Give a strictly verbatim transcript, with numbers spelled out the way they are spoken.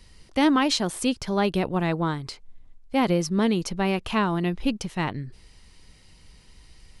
Them I shall seek till I get what I want. That is, money to buy a cow and a pig to fatten.